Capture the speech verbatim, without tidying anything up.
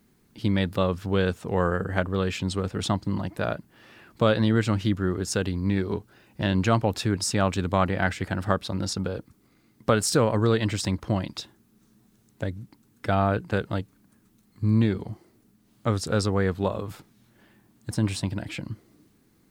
he made love with or had relations with or something like that. But in the original Hebrew, it said he knew. And John Paul the Second, Theology of the Body, actually kind of harps on this a bit. But it's still a really interesting point that God, that like knew as, as a way of love. It's an interesting connection.